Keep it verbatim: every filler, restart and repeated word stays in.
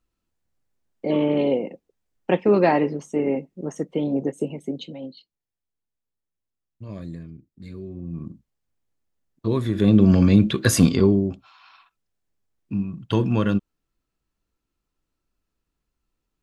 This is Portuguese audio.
Eh, pra que lugares você você tem ido, assim, recentemente? Olha, eu tô vivendo um momento assim, eu hum, tô morando